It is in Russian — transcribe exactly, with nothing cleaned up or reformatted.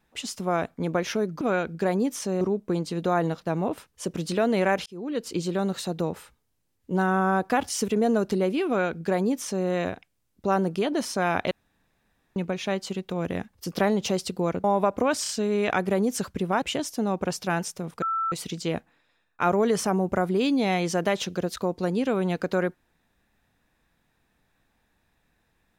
общества небольшой г- границы группы индивидуальных домов с определенной иерархией улиц и зеленых садов. На карте современного Тель-Авива границы плана Гедеса — это небольшая территория в центральной части города. Но вопросы о границах приват-общественного пространства в городской среде, о роли самоуправления и задачах городского планирования, которые